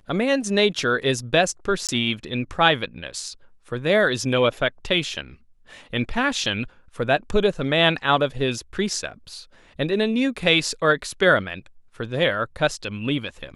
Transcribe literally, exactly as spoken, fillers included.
A man's nature is best perceived in privateness, for there is no affectation. In passion, for that putteth a man out of his precepts. And in a new case or experiment, for there custom leaveth him.